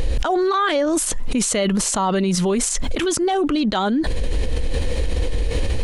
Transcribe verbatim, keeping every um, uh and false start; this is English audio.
"Oh, Miles," he said with sob in his voice, "it was nobly done."